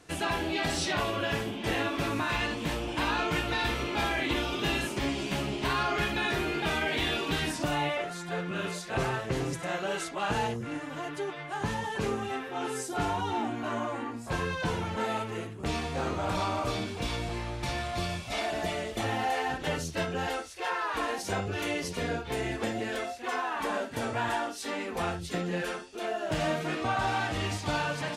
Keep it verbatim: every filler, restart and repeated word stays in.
It's on your shoulder, never mind. I remember you this, I remember you this way. Mister Blue Skies, tell us why you had to hide away for so long. Where did we go wrong? Hey there, Mister Blue Skies, so pleased to be with you. Look around, see what you do.